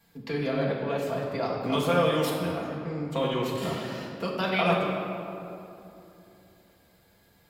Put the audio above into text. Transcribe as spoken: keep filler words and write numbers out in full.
tyhjä meidän, kun leffa ehti alkaa. No se on just näin. Se on just näin. Tota, niin,